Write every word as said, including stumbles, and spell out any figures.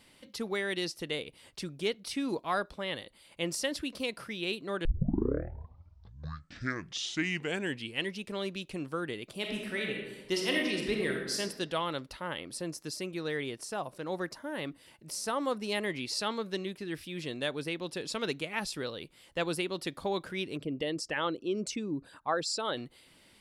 to where it is today, to get to our planet. And since we can't create nor we can't save energy. Energy can only be converted. It can't be created. This energy has been here since the dawn of time, since the singularity itself. And over time, some of the energy, some of the nuclear fusion that was able to, some of the gas really, that was able to co-accrete and condense down into our sun,